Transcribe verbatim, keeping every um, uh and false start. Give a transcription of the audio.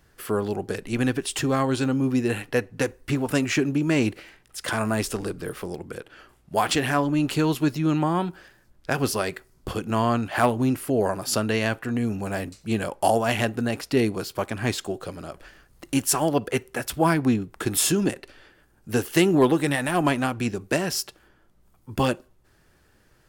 for a little bit. Even if it's two hours in a movie that, that, that people think shouldn't be made, it's kind of nice to live there for a little bit. Watching Halloween Kills with you and Mom, that was like putting on Halloween four on a Sunday afternoon when I, you know, all I had the next day was fucking high school coming up. It's all, a, it, that's why we consume it. The thing we're looking at now might not be the best, but